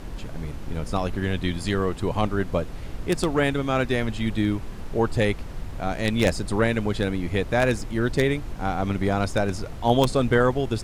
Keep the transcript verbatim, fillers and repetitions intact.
I mean, you know, it's not like you're going to do zero to one hundred, but it's a random amount of damage you do or take. Uh, and yes, it's random which enemy you hit. That is irritating. Uh, I'm going to be honest, that is almost unbearable. This